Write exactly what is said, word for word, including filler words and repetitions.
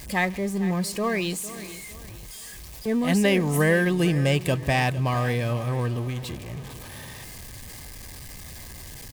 characters and more stories. More and stories. They rarely make a bad Mario or Luigi game.